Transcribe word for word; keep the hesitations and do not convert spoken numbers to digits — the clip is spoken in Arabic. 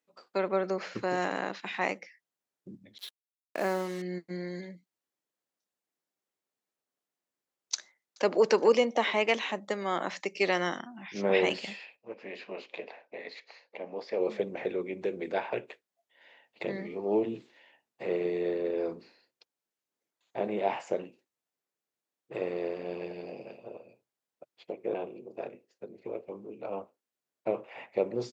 أفكّر برضه في في حاجة. ماشي. آمم طب قو طب قُل أنت حاجة لحد ما أفتكر أنا في حاجة. ماشي، ما فيش مشكلة، ماشي. كان بُصّي، هو إمم. فيلم حلو جدًا بيضحّك، كان إمم. بيقول آآ أنهي أحسن، آآ مش فاكرها البتاعة دي، استني كده كان بيقول آه، آه، كان بُص